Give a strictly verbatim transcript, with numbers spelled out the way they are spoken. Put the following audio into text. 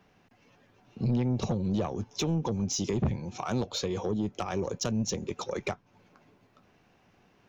唔認同由中共自己平反六四可以帶來真正嘅改革